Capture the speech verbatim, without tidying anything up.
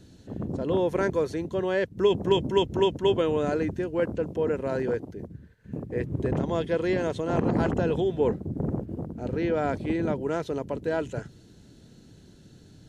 Saludos, Franco. cinco nueve plus, plus, plus, plus, plus. Vamos a darle vuelta al pobre radio este. este. Estamos aquí arriba en la zona alta del Humboldt. Arriba, aquí en Lagunazo, en la parte alta.